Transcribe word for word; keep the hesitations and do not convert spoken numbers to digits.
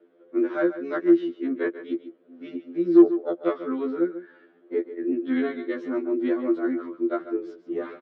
und halbnackig im Bett wie, wie, wie so Obdachlose einen Döner gegessen haben und wir haben uns angeguckt und dachten uns, ja,